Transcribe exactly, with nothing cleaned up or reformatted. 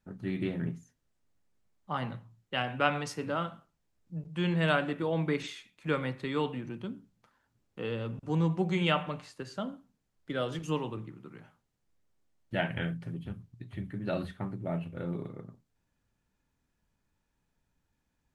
Yürüyemeyiz. Aynen. Yani ben mesela dün herhalde bir on beş kilometre yol yürüdüm. Ee, bunu bugün yapmak istesem birazcık zor olur gibi duruyor. Yani evet tabii canım. Çünkü bir de alışkanlık var. Ee,